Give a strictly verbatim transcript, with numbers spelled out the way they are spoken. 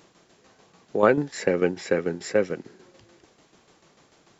one seven seven seven.